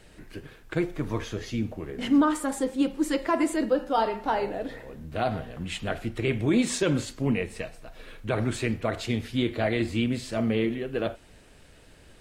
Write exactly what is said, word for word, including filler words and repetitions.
Cred că vor sosi în curând. Masa să fie pusă ca de sărbătoare, Tyler. Oh, da, madame, nici n-ar fi trebuit să-mi spuneți asta. Doar nu se întoarce în fiecare zi Miss Amelia de la...